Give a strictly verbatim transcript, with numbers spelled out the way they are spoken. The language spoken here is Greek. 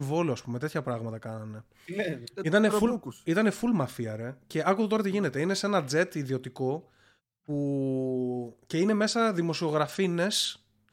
Βόλο, ας πούμε, τέτοια πράγματα κάνανε. Ναι, ήτανε, full, ήτανε full μαφία, ρε. Και άκου τώρα τι γίνεται. Είναι σε ένα jet ιδιωτικό που... και είναι μέσα δημοσιογραφίνες